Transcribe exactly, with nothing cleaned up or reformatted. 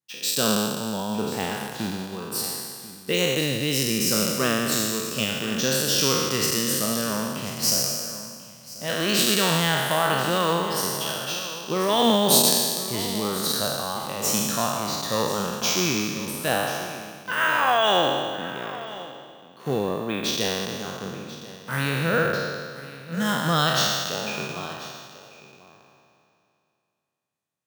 stumbled along the path through the woods. They had been visiting some friends who were camping just a short distance from their own campsite. "At least we don't have far to go," said Josh. "We're almost..." His words cut off as he caught his toe on a tree and fell. "Ow!" he yelled. Cora reached down to help him. "Are you hurt?" "Not much," Josh replied.